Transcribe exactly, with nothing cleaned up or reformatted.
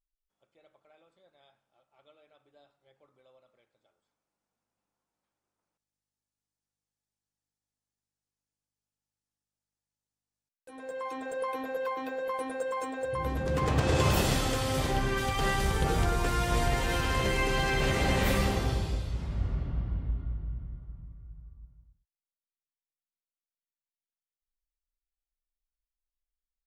અત્યારે પકડાયેલો છે અને આગળ એના બીજા રેકોર્ડ મેળવવાના પ્રયત્ન ચાલુ છે.